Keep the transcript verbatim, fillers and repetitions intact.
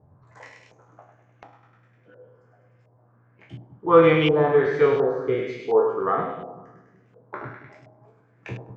William Nylander silver skate sports run.